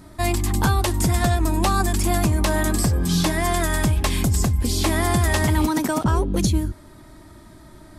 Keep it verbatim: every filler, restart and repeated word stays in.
All the time I wanna tell you, but I'm so shy, super shy. And I wanna go out with you.